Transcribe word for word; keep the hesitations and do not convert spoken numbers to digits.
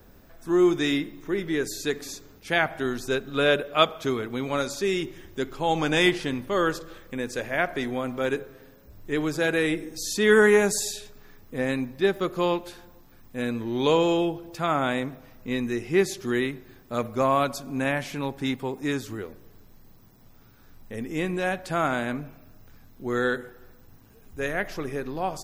through the previous six chapters that led up to it. We want to see the culmination first, and it's a happy one, but it, it was at a serious and difficult and low time in the history of God's national people, Israel. And in that time where they actually had lost